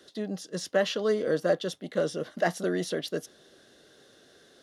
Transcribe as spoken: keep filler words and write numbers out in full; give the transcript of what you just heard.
Students especially, or is that just because of that's the research that's